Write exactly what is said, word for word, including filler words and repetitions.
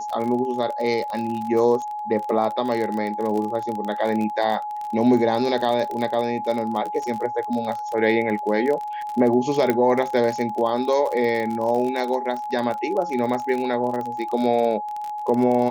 a mí me gusta usar eh, anillos de plata mayormente, me gusta usar siempre una cadenita no muy grande, una, cade- una cadenita normal, que siempre esté como un accesorio ahí en el cuello. Me gusta usar gorras de vez en cuando, eh, no una gorra llamativa, sino más bien una gorra así como, como